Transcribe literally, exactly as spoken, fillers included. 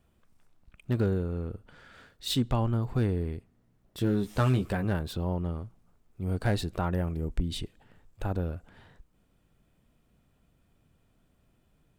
那个细胞呢会，就是当你感染的时候呢，你会开始大量流鼻血，它的